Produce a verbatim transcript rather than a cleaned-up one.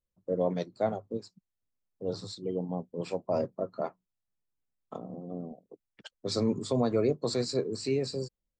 pero americana, pues. Por eso se le llama pues ropa de paca. Ah, pues en su mayoría, pues es, sí, ese es